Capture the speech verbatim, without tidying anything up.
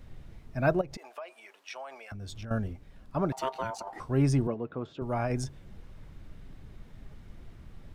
And I'd like to invite you to join me on this journey. I'm going to take you on some crazy roller coaster rides